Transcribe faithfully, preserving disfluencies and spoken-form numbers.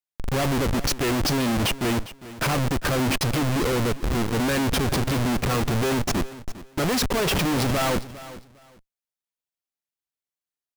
rather than experience in industry, have the courage to give you, or the, the mentor to give you accountability. Now this question is about